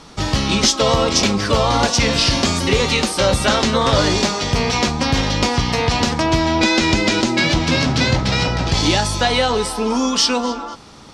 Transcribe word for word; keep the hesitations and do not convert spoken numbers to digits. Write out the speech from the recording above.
И что очень хочешь встретиться со мной. Я стоял и слушал